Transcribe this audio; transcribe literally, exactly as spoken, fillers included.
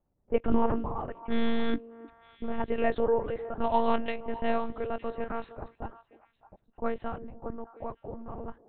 Eikö normaali? Mm. Vähän silleen surullista. No on, ja se on kyllä tosi raskasta, kun ei saa niinku nukkua kunnolla.